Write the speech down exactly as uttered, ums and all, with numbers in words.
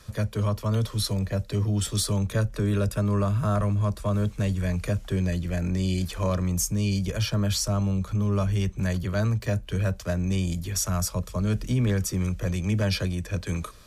kettő hatvanöt huszonkettő húsz huszonkettő, illetve nulla három hatvanöt negyvenkettő negyvennégy harmincnégy, es em es számunk nulla hét negyven kettő hetvennégy száz hatvanöt, e-mail címünk pedig miben segíthetünk